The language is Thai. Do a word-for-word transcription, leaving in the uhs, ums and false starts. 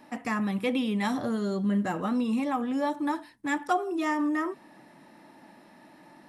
การมันก็ดีนะเออมันแบบว่ามีให้เราเลือกเนาะน้ำต้มยำน้ำ